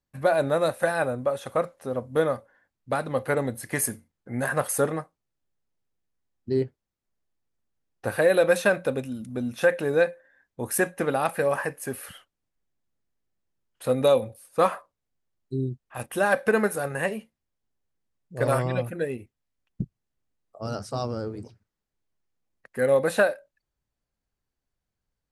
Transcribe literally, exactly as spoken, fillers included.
بقى ان انا فعلا بقى شكرت ربنا بعد ما بيراميدز كسب ان احنا خسرنا. ليه؟ تخيل يا باشا انت بال... بالشكل ده وكسبت بالعافية واحد صفر سان داونز، صح؟ مم. هتلاعب بيراميدز على النهائي، كانوا عاملين اه. فينا ايه؟ اه لا، صعبة أوي دي. كانوا يا باشا